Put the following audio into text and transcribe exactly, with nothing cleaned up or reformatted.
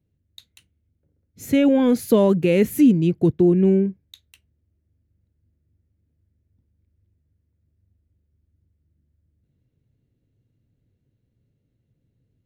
Ṣé wọ́n ń sọ Gẹ̀ẹ́sì ní Cotonou?